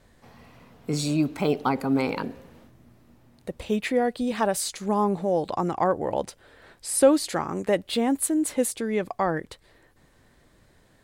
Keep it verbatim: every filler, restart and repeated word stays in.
is you paint like a man. The patriarchy had a strong hold on the art world, so strong that Janssen's history of art